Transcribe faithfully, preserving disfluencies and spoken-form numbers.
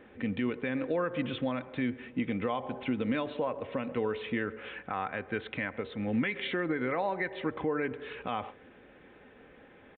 You can do it then, or if you just want it to, you can drop it through the mail slot, the front doors here uh, at this campus, and we'll make sure that it all gets recorded uh,